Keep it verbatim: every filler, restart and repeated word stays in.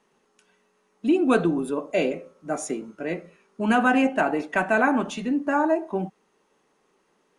Lingua d'uso è, da sempre, una varietà del catalano occidentale con